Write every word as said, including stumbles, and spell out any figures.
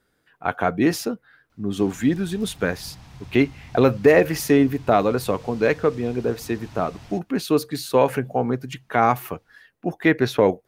A cabeça, nos ouvidos e nos pés, ok? Ela deve ser evitada. Olha só, quando é que o Abianga deve ser evitado? Por pessoas que sofrem com aumento de cafa. Por quê, pessoal?